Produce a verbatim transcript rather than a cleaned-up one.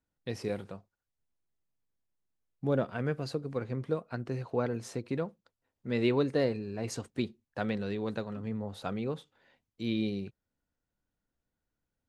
Es cierto. Bueno, a mí me pasó que, por ejemplo, antes de jugar al Sekiro, me di vuelta el Lies of P. También lo di vuelta con los mismos amigos. Y